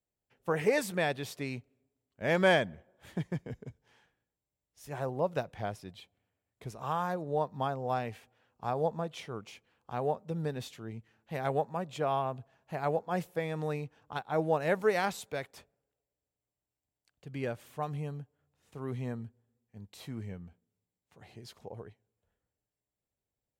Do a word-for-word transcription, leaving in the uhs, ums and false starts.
For His majesty, amen. See, I love that passage because I want my life, I want my church, I want the ministry, hey, I want my job, hey, I want my family, I, I want every aspect to be a from Him, through Him, and to Him for His glory.